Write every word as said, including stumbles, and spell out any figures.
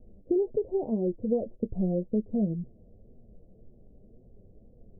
She lifted her eyes to watch the pair as they came.